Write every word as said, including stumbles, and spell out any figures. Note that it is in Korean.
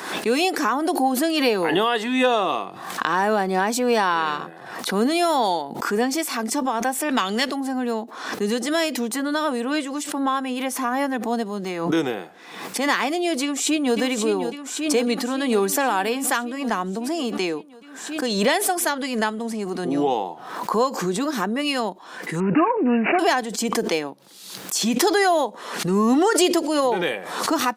여긴 강원도 고성이래요. 안녕하시구요. 아유, 안녕하시구야. 네. 저는요 그 당시 상처받았을 막내 동생을요 늦었지만 이 둘째 누나가 위로해주고 싶은 마음에 이래 사연을 보내본대요. 네네. 제 나이는요 지금 쉰여덟이고요. 제 밑으로는 열 살 아래인 쌍둥이 남동생이 있대요. 그 이란성 쌍둥이 남동생이거든요. 그 그중 한 명이요 유독 눈썹이 아주 짙었대요. 짙어도요 너무 짙었고요. 네네. 그 하,